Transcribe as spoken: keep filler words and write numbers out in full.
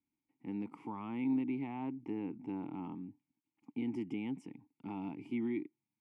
and the crying that he had, the the um, into dancing. Uh, he re